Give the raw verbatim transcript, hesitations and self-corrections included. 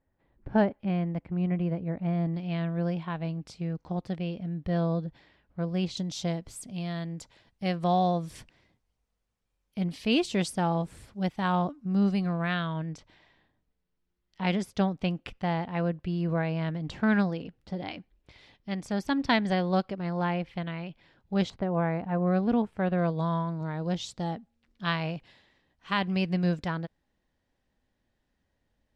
put in the community that you're in, and really having to cultivate and build relationships and evolve and face yourself without moving around, I just don't think that I would be where I am internally today. And so sometimes I look at my life and I wish that where I were a little further along, or I wish that I had made the move down to